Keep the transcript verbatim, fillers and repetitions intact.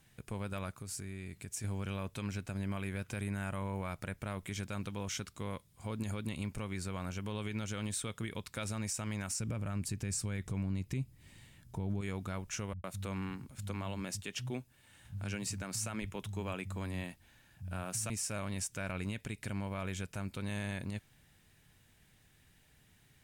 povedal, ako si, keď si hovorila o tom, že tam nemali veterinárov a prepravky, že tam to bolo všetko hodne, hodne improvizované. Že bolo vidno, že oni sú akoby odkázaní sami na seba v rámci tej svojej komunity, koubojov, gaučov v tom, v tom malom mestečku. A že oni si tam sami podkúvali kone, a sami sa o ne starali, neprikrmovali, že tam to ne... ne